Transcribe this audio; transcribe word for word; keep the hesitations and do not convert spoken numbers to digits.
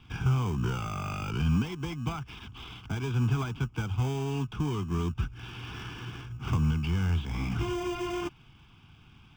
Oh, God. And made big bucks. That is until I took that whole tour group from New Jersey.